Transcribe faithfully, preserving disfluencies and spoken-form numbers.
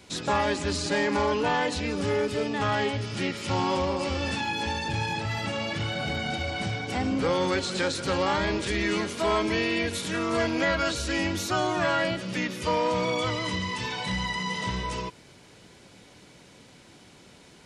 Despise the same old lies you heard the night before. And though it's just a line to you, for me it's true and never seemed so right before.